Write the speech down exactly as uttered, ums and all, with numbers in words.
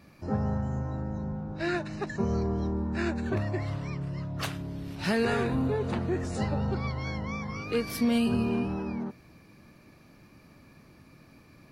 Hello, it's me.